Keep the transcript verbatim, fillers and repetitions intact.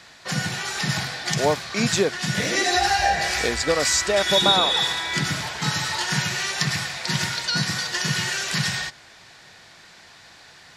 or if Egypt is going to stamp them out.